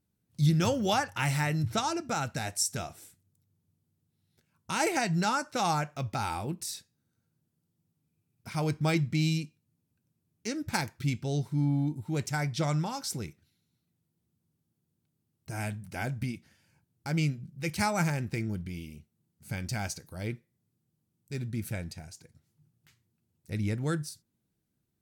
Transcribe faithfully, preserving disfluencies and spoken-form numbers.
You know what? I hadn't thought about that stuff. I had not thought about how it might be impact people who who attack Jon Moxley. That that'd be, I mean, the Callahan thing would be fantastic, right? It'd be fantastic. Eddie Edwards?